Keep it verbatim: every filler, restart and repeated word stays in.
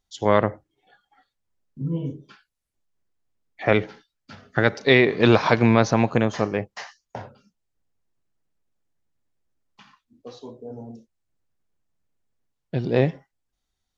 صغيرة. حلو. حاجات ايه الحجم مثلا ممكن يوصل لايه؟ الايه؟